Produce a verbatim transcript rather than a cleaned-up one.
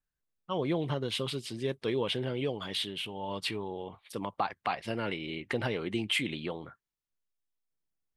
那我用它的时候是直接怼我身上用，还是说就怎么摆摆在那里，跟它有一定距离用呢？